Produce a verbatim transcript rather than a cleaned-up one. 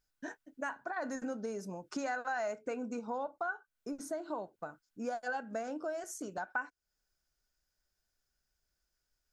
Na praia de nudismo, que ela é, tem de roupa e sem roupa. E ela é bem conhecida. A parte